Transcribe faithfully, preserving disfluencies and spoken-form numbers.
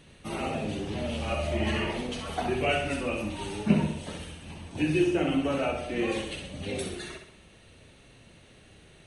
department वालों को this is the number आपके